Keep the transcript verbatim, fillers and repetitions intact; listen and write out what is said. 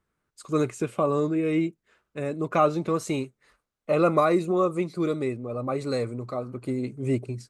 escutando aqui você falando, e aí, é, no caso, então, assim, ela é mais uma aventura mesmo, ela é mais leve, no caso, do que Vikings.